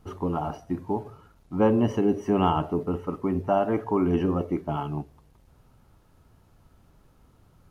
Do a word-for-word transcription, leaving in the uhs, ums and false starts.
scolastico venne selezionato per frequentare il Collegio Vaticano.